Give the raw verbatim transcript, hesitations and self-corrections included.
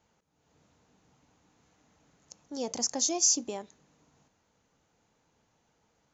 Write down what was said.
нет расскажи о себе